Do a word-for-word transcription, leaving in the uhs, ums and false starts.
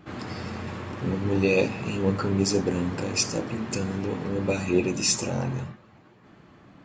Uma mulher em uma camisa branca está pintando uma barreira de estrada.